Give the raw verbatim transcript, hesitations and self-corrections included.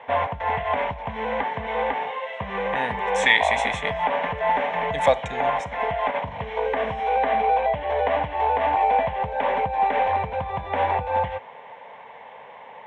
Mh, sì, sì, sì, sì. Infatti s